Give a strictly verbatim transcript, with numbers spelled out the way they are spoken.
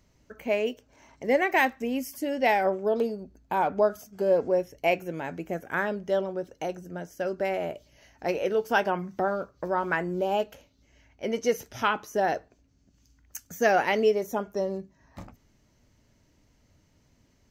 cake. And then I got these two that are really uh, works good with eczema because I'm dealing with eczema so bad. Like, it looks like I'm burnt around my neck and it just pops up. So I needed something